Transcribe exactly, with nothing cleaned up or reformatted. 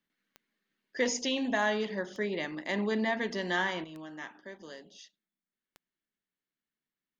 Christine valued her freedom and would never deny anyone that privilege.